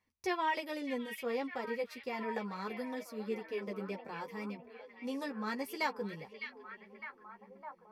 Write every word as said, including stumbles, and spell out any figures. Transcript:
കുറ്റവാളികളിൽ നിന്ന് സ്വയം പരിരക്ഷിക്കാനുള്ള മാർഗങ്ങൾ സ്വീകരിക്കേണ്ടതിന്റെ പ്രാധാന്യം നിങ്ങൾ മനസ്സിലാക്കുന്നില്ല.